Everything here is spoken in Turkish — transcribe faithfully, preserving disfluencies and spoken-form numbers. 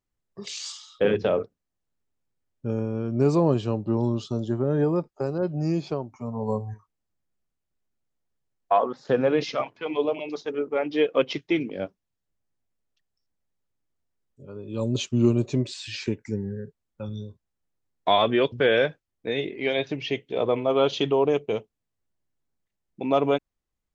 Evet abi. Ee, Ne zaman şampiyon olur sence Fener, ya da Fener niye şampiyon olamıyor? Abi Fener'in şampiyon olamama sebebi bence açık değil mi ya? Yani yanlış bir yönetim şekli mi? Yani Abi yok be. Ne yönetim şekli. Adamlar her şeyi doğru yapıyor. Bunlar